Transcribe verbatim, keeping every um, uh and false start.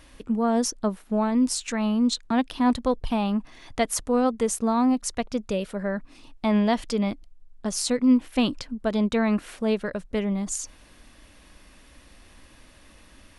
It was of one strange, unaccountable pang that spoiled this long-expected day for her, and left in it a certain faint but enduring flavor of bitterness.